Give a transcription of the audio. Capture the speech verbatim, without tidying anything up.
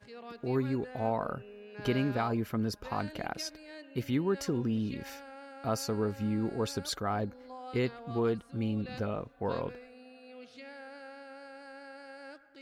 or you are getting value from this podcast, if you were to leave us a review or subscribe, it would mean the world.